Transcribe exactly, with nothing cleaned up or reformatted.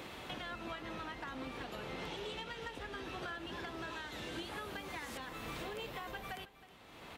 Nakakuha ng mga tamang sagot. Hindi naman masamang gumamit ng mga wikang banyaga, ngunit dapat pa rin